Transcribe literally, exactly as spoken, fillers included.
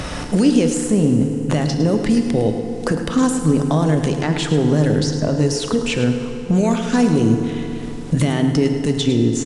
We have seen that no people could possibly honor the actual letters of the scripture more highly than did the Jews.